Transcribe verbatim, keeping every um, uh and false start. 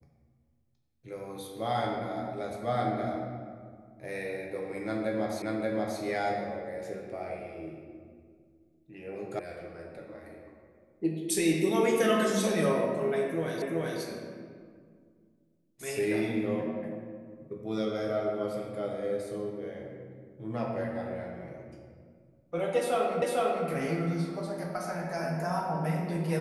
Los bandas, las bandas eh, dominan demasiado, demasiado lo que es el país y es un ca- realmente México. Y, sí, tú no viste lo que sucedió con la influencer, influencer Sí, mexicana. no, yo pude ver algo acerca de eso, que una pena realmente. Pero es que eso, es algo eso es algo increíble, esas son cosas que pasan en cada, en cada momento y que